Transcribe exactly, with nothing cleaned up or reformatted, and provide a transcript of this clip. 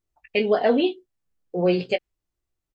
حلو قوي.